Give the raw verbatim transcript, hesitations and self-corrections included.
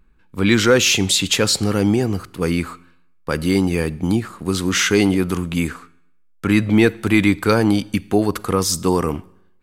В лежащем сейчас на раменах твоих падение одних, возвышение других, предмет пререканий и повод к раздорам,